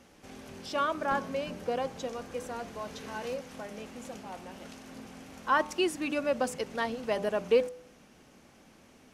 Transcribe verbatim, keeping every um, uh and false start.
शाम रात में गरज चमक के साथ बौछारें पड़ने की संभावना है। आज की इस वीडियो में बस इतना ही। Weather update